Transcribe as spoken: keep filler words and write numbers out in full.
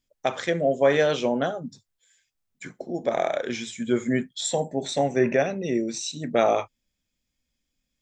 après mon voyage en Inde, du coup, bah, je suis devenu cent pour cent vegan et aussi, bah,